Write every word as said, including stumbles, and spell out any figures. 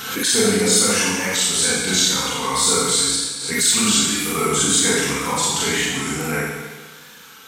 extending a special X percent discount on our services, exclusively for those who schedule a consultation within the next